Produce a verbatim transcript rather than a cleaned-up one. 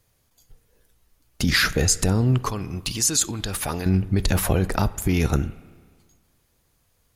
Die Schwestern konnten dieses Unterfangen mit Erfolg abwehren.